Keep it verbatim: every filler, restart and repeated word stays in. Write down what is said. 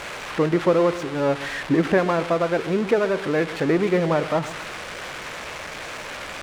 Twenty four hours lift है हमारे पास। अगर इनके अगर लाइट चले भी गए हमारे पास